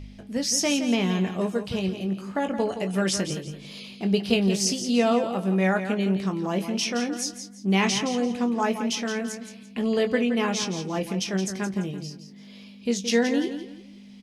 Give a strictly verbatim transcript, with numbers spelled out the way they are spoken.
This same man overcame incredible adversity and became the C E O of American Income Life Insurance, National Income Life Insurance, and Liberty National Life Insurance Companies. His journey